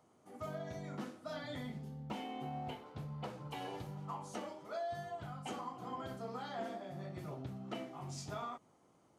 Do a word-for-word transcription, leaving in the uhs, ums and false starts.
I'm so glad I'm coming to life, you know, I'm stuck.